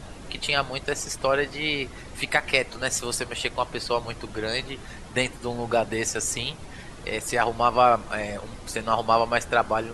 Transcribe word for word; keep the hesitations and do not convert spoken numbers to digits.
Que tinha muito essa história de ficar quieto, né? Se você mexer com uma pessoa muito grande dentro de um lugar desse assim, é, você arrumava, é, um, você não arrumava mais trabalho